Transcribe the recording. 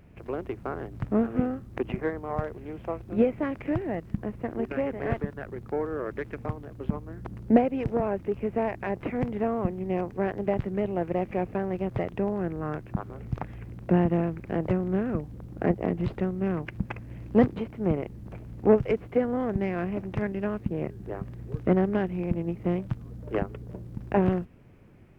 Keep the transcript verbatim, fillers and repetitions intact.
Valenti, fine. Uh-huh. I mean, could you hear him all right when you was talking to him? Yes, I could. I certainly could. It may have been that recorder or dictaphone that was on there? Maybe it was, because I, I turned it on, you know, right in about the middle of it after I finally got that door unlocked. Uh-huh. But uh, I don't know. I, I just don't know. Let, just a minute. Well, it's still on now. I haven't turned it off yet. Yeah. And I'm not hearing anything. Yeah. Uh,